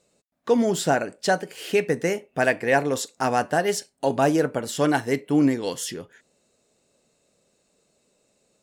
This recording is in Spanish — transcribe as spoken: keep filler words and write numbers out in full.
¿Cómo usar ChatGPT para crear los avatares o buyer personas de tu negocio?